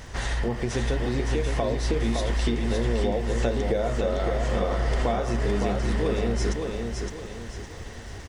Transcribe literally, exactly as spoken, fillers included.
Uma pista de transduzir é falsa, visto que né, o álcool está ligado a, a quase trezentas doenças. doenças.